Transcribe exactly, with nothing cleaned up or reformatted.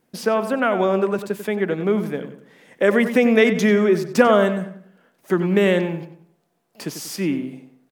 themselves. They're not willing to lift a finger to move them. Everything they do is done for men to see.